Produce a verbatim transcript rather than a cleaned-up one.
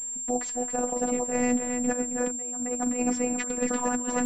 Books, books, books,